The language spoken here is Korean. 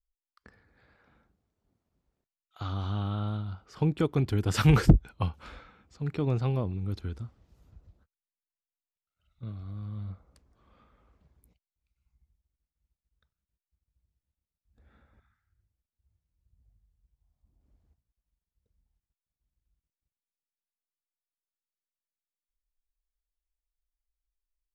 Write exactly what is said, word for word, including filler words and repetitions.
아, 성격은 둘 다 상관, 어, 성격은 상관없는 거야, 둘 다? 아,